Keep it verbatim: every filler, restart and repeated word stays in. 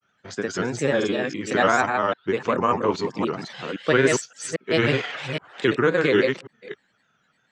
Este, esencia y, y se va de forma positiva. Pues eh, yo creo que